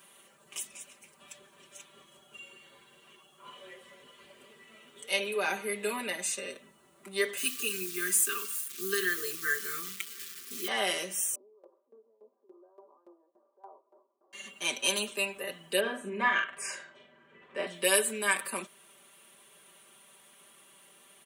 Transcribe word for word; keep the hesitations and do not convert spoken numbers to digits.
And you out here doing that shit. You're picking yourself, literally, Virgo. Yes. And anything that does not, that does not come